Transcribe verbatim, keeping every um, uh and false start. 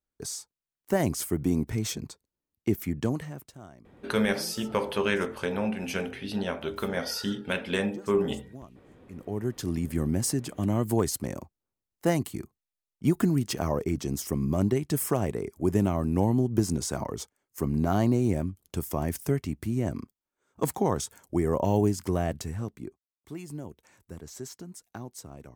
Thanks for being patient. If you don't have time. Commercy porterait le prénom d'une jeune cuisinière de Commercy, Madeleine Paulmier. In order to leave your message on our voicemail. Thank you. You can reach our agents from Monday to Friday within our normal business hours from nine a.m. to five thirty p.m. Of course, we are always glad to help you. Please note that assistance outside our